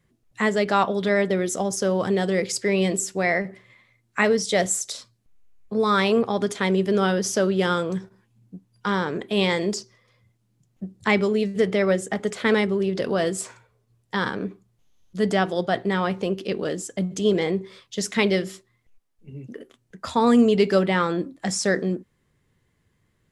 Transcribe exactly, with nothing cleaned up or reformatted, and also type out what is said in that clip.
as I got older, there was also another experience where I was just lying all the time, even though I was so young. Um, and I believed that there was, at the time, I believed it was um, the devil, but now I think it was a demon just kind of mm-hmm. calling me to go down a certain